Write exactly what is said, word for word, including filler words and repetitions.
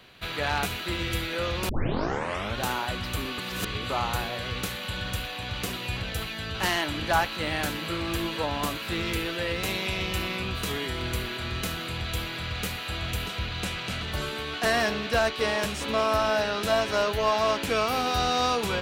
Got feel I choose to ride, and I can move on feeling free, and I can smile as I walk away.